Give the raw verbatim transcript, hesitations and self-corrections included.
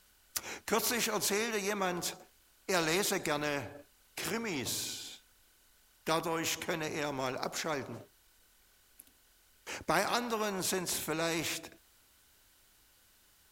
Kürzlich erzählte jemand, er lese gerne Krimis. Dadurch könne er mal abschalten. Bei anderen sind es vielleicht